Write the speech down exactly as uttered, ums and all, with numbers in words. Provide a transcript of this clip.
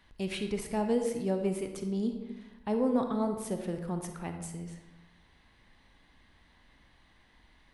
If she discovers your visit to me, I will not answer for the consequences.